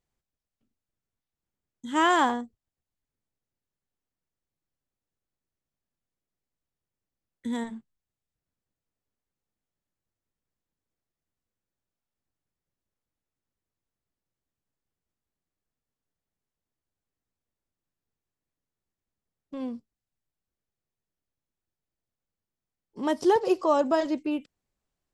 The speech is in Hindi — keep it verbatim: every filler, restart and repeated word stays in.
हाँ। हाँ। हम्म। मतलब एक और बार रिपीट।